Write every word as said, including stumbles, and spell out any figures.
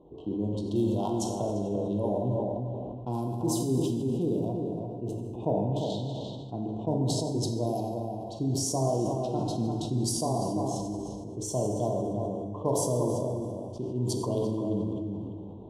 We want to do that fairly early on. And this region here is the pons, and the pons is where two sides, two sides, the cell go, cross over to integrate in